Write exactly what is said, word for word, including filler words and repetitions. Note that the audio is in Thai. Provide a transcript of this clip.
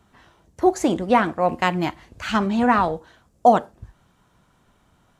ทุกสิ่งทุกอย่างรวมกันเนี่ยทำให้เราอด